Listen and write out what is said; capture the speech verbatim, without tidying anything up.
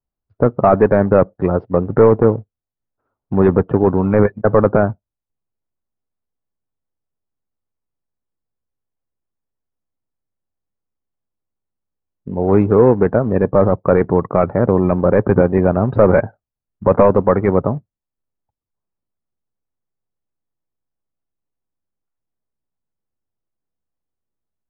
तक आधे टाइम पे आप क्लास बंक पे होते हो, मुझे बच्चों को ढूंढने भेजना पड़ता है। वही हो बेटा, मेरे पास आपका रिपोर्ट कार्ड है, रोल नंबर है, पिताजी का नाम सब है। बताओ तो पढ़ के बताओ।